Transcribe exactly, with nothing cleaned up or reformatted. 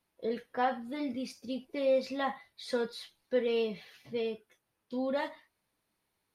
El cap del districte és la sotsprefectura d'Oita.